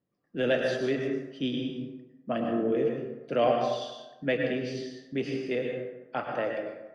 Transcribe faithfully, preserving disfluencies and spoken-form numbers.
Ddyletswydd hi mae'n hwyr dros megis milltir adeg.